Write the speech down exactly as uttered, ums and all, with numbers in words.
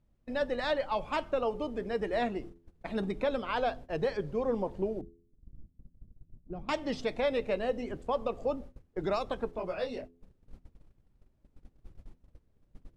النادي الاهلي او حتى لو ضد النادي الاهلي، احنا بنتكلم على اداء الدور المطلوب. لو حد اشتكاني كنادي اتفضل خد اجراءاتك الطبيعيه.